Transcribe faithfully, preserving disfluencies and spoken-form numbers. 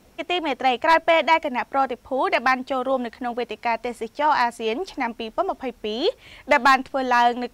ទីមេត្រីក្រោយពេលដែលគណៈប្រតិភូដែលបានចូលរួមនៅក្នុងវេទិកាទេសចរអាស៊ានឆ្នាំ ពីរពាន់ម្ភៃពីរ ដែលបានធ្វើឡើង